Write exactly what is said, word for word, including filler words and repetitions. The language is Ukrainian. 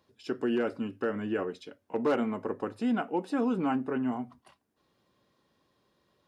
що пояснюють певне явище, обернено пропорційна обсягу знань про нього.